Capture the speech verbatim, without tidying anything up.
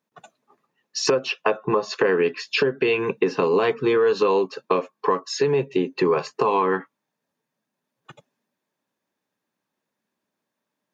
Such atmospheric stripping is a likely result of proximity to a star.